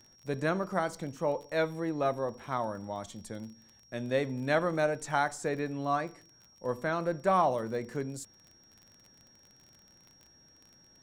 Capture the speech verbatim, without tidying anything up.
The Democrats control every lever of power in Washington, and they've never met a tax they didn't like or found a dollar they couldn't spend.